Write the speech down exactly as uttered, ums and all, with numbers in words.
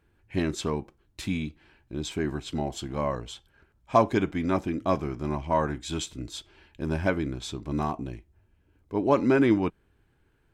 hand soap, tea, and his favorite small cigars. How could it be nothing other than a hard existence in the heaviness of monotony? But what many would